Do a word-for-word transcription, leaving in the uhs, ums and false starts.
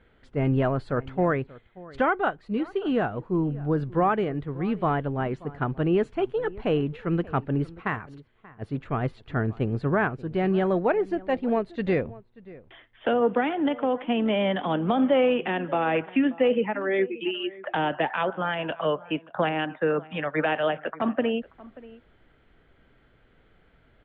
Daniela Sartori. Starbucks' new C E O, who was brought in to revitalize the company, is taking a page from the company's past as he tries to turn things around. So, Daniela, what is it that he wants to do? So Brian Niccol came in on Monday, and by Tuesday he had already released uh, the outline of his plan to, you know, revitalize the company.